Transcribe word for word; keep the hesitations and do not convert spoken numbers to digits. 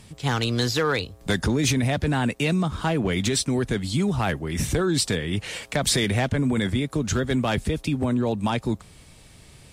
County, Missouri. The collision happened on M Highway just north of U Highway Thursday. Cops say it happened when a vehicle driven by fifty-one-year-old Michael